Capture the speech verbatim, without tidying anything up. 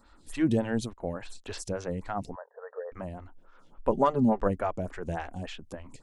Few dinners, of course, just as a compliment to the great man. But London will break up after that, I should think.